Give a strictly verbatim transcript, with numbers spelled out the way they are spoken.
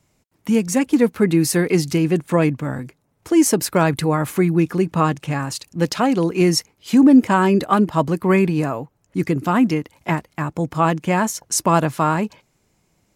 The executive producer is David Freudberg. Please subscribe to our free weekly podcast. The title is Humankind on Public Radio. You can find it at Apple Podcasts, Spotify,